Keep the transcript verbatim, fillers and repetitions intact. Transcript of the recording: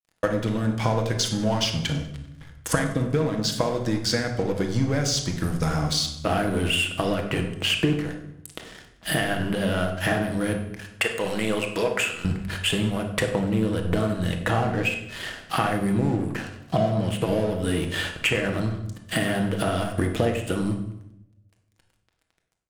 starting to learn politics from Washington. Franklin Billings followed the example of a U S Speaker of the House. I was elected Speaker, and uh, having read Tip O'Neill's books and seeing what Tip O'Neill had done in the Congress, I removed almost all of the chairmen and uh, replaced them